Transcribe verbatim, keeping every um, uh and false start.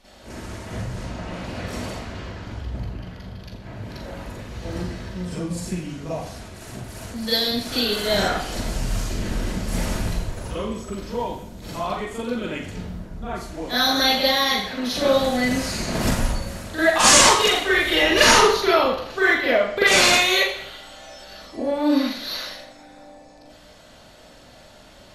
Zone C lost. Zone C lost. Zone's control. Targets eliminated. Nice work. Oh my god, control wins. Oh, get freaking no scope! Freaking big!